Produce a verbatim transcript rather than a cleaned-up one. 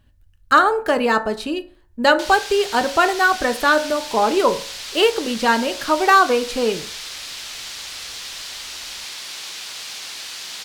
આમ કર્યા પછી દંપતી અર્પણના પ્રસાદનો કોળિયો એકબીજાને ખવડાવે છે.